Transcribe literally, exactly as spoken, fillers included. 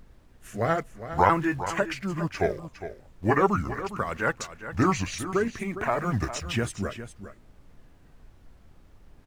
Flat, rounded, textured, or tall. Whatever your next project, there's a spray paint pattern that's just right.